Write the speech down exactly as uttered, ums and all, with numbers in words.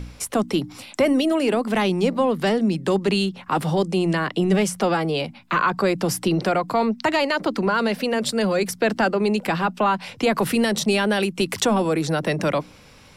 Istoty. Ten minulý rok vraj nebol veľmi dobrý a vhodný na investovanie. A ako je to s týmto rokom? Tak aj na to tu máme finančného experta Dominika Hapla. Ty ako finančný analytik, čo hovoríš na tento rok?